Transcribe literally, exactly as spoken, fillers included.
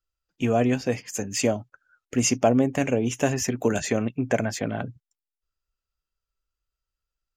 y varios de extensión, principalmente en revistas de circulación internacional.